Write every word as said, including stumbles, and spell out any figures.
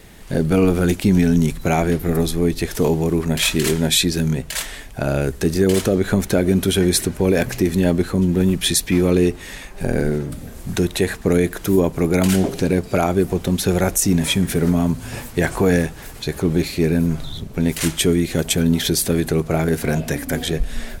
byl veliký milník právě pro rozvoj těchto oborů v naší, v naší zemi. Teď jde o to, abychom v té agentuře vystupovali aktivně, abychom do ní přispívali do těch projektů a programů, které právě potom se vrací našim firmám, jako je, řekl bych, jeden z úplně klíčových a čelních představitelů právě Frentech. Takže